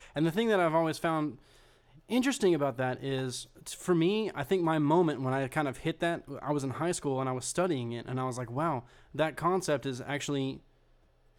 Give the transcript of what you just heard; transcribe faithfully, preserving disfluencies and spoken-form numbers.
And the thing that I've always found interesting about that is, for me, I think my moment when I kind of hit that, I was in high school and I was studying it, and I was like, wow, that concept is actually